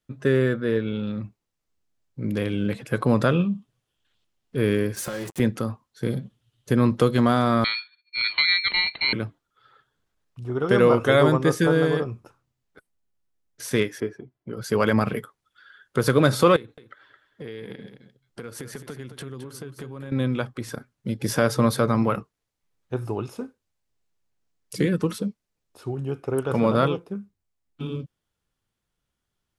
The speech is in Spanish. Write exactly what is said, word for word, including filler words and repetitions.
del, del vegetal como tal, eh, sabe distinto, sí. Tiene un toque más. Yo creo que es Pero más rico claramente cuando ese está en la de. corante. Sí, sí, sí. Digo, sí, igual es más rico. Pero se come solo ahí. Eh, pero sí es cierto que el choclo dulce es el que ponen en las pizzas. Y quizás eso no sea tan bueno. ¿Es dulce? Sí, es dulce. Según yo, está Como relacionada la tal. cuestión.